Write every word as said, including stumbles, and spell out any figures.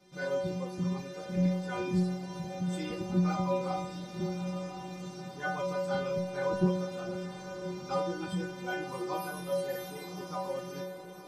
ट्रॅव्हलची बस क्रमांक चाळीस सी अकरा पंधरा या बसचा चालक ट्रॅव्हल्स बसचा चालक दारू नशेत गाडी भरधाव चालवत असल्याचे एका प्रवाशाने